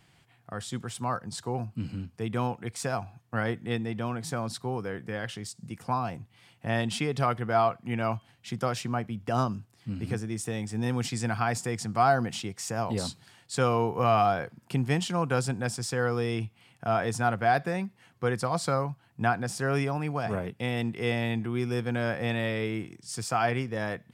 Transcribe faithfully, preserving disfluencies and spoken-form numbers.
are super smart in school. Mm-hmm. They don't excel, right? And they don't excel in school. They they actually decline. And she had talked about, you know, she thought she might be dumb mm-hmm. because of these things. And then when she's in a high stakes environment, she excels. Yeah. So uh, conventional doesn't necessarily, uh, is not a bad thing, but it's also not necessarily the only way. Right. And and we live in a in a society that